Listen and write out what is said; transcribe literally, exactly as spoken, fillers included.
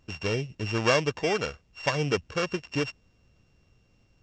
Day is around the corner. Find the perfect gift